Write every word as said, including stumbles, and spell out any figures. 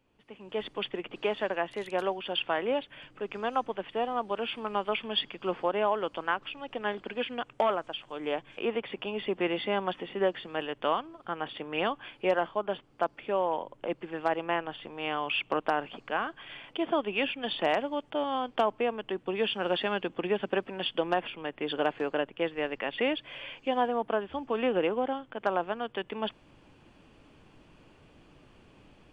τεχνικές υποστηρικτικές εργασίες για λόγους ασφαλείας, προκειμένου από Δευτέρα να μπορέσουμε να δώσουμε σε κυκλοφορία όλο τον άξονα και να λειτουργήσουν όλα τα σχολεία. Ήδη ξεκίνησε η υπηρεσία μας στη σύνταξη μελετών, ανασημείο, ιεραρχώντας τα πιο επιβεβαρημένα σημεία ως πρωταρχικά και θα οδηγήσουν σε έργο το, τα οποία με το Υπουργείο, συνεργασία με το Υπουργείο, θα πρέπει να συντομεύσουμε τις γραφειοκρατικές διαδικασίες για να δημοπρατηθούν πολύ γρήγορα. Καταλαβαίνετε ότι είμαστε